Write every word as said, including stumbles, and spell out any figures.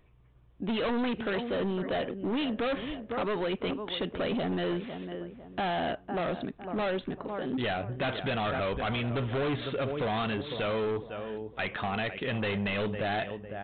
The only person that we both probably think should play him is uh, Lars, Lars Mikkelsen. Yeah, that's been our hope. I mean, the voice of Thrawn is so iconic, and they nailed that